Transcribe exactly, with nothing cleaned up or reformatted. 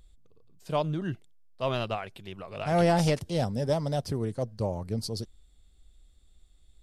fra null, da mener jeg det er ikke liv laget. Nei, og jeg er helt enig i det, men jeg tror ikke at dagens... Altså